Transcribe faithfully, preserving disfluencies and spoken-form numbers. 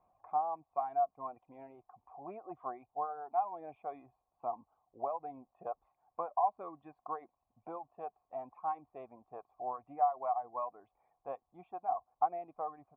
com, sign up, join the community, completely free. We're not only going to show you some welding tips, but also just great build tips and time-saving tips for D I Y welders that you should know. I'm Andy Fogarty